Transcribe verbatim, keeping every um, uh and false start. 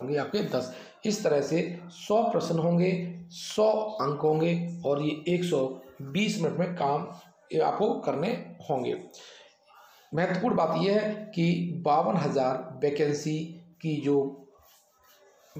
होंगे आपके दस। इस तरह से सौ प्रश्न होंगे, सौ अंक होंगे और ये एक सौ बीस मिनट में काम आपको करने होंगे। महत्वपूर्ण बात यह है कि बावन हज़ार वैकेंसी की जो